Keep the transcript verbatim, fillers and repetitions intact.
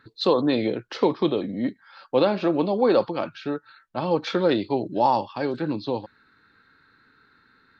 做那个臭臭的鱼，我当时闻到味道不敢吃，然后吃了以后，哇，还有这种做法。